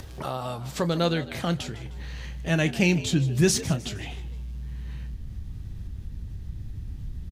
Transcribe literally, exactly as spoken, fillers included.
uh, from another country, and I came to this country.